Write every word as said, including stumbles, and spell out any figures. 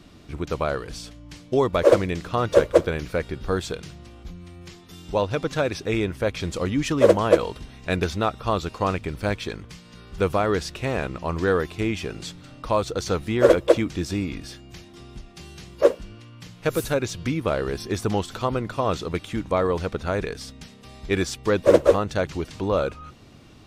with the virus, or by coming in contact with an infected person. While hepatitis A infections are usually mild and does not cause a chronic infection, the virus can, on rare occasions, cause a severe acute disease. Hepatitis B virus is the most common cause of acute viral hepatitis. It is spread through contact with blood